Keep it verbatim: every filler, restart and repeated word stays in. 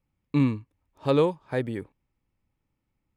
ꯎꯝ hello ꯍꯥꯏꯕꯤꯌꯨ